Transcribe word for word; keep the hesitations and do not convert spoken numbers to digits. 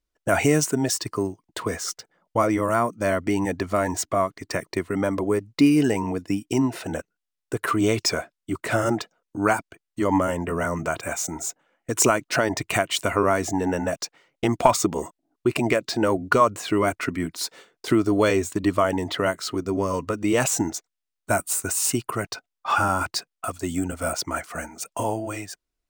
Now here's the mystical twist. While you're out there being a divine spark detective, remember we're dealing with the infinite, the creator. You can't wrap your mind around that essence. It's like trying to catch the horizon in a net. Impossible. We can get to know God through attributes, through the ways the divine interacts with the world, but the essence, that's the secret heart of the universe, my friends. Always